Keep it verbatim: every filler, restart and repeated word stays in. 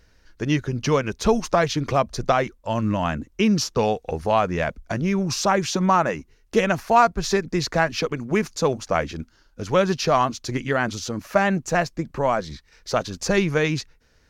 then you can join the Toolstation Club today online, in-store or via the app, and you will save some money, getting a five percent discount shopping with Toolstation, as well as a chance to get your hands on some fantastic prizes, such as T Vs,